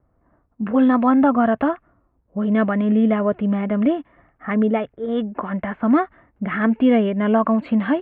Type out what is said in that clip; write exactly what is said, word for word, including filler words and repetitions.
बोल्न बन्द गर त, होइन भने लीलावती म्याडमले हामीलाई एक घन्टासम्म घामतिर हेर्न लगाउँछिन् है।